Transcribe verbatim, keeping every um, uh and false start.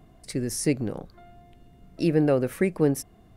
to the signal, even though the frequency